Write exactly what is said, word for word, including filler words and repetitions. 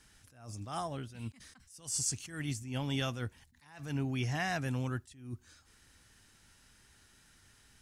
thousand dollars, and Social Security is the only other avenue we have in order to